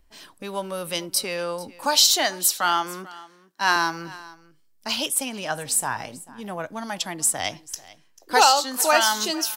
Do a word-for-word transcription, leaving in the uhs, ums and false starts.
we will move into questions from, um, I hate saying the other side. You know what, what am I trying to say? Questions, well, questions from,